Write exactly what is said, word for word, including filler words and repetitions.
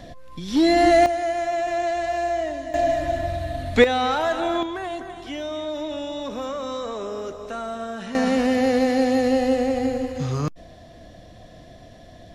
ये प्यार में क्यों होता है